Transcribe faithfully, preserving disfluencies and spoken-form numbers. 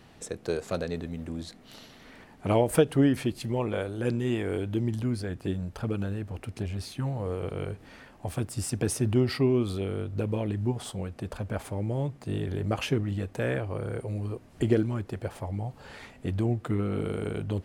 cette fin d'année deux mille douze? Alors en fait, oui, effectivement, l'année deux mille douze a été une très bonne année pour toutes les gestions. Euh, en fait, il s'est passé deux choses. D'abord, les bourses ont été très performantes et les marchés obligataires ont également été performants. Et donc, euh, dans